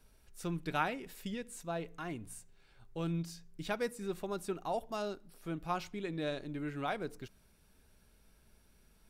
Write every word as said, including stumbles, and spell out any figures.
zum drei vier zwei eins. Und ich habe jetzt diese Formation auch mal für ein paar Spiele in der in Division Rivals gespielt.